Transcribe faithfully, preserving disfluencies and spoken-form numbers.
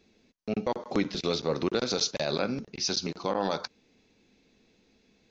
Un cop cuites les verdures es pelen i s'esmicola la carn.